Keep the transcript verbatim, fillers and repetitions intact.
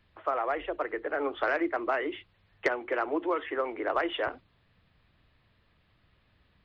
fa la baixa perquè tenen un salari tan baix que aunque la mútua els doni la baixa,